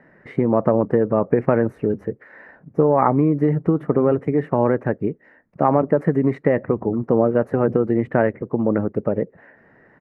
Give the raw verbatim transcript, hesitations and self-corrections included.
সেই মতামতের বা প্রেফারেন্স রয়েছে। তো আমি যেহেতু ছোটবেলা থেকে শহরে থাকি, তো আমার কাছে জিনিসটা একরকম, তোমার কাছে হয়তো জিনিসটা আরেক রকম মনে হতে পারে।